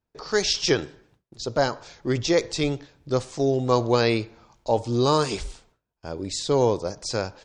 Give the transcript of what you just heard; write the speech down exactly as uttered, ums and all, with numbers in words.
Christian. It's about rejecting the former way of life. Uh, we saw that uh,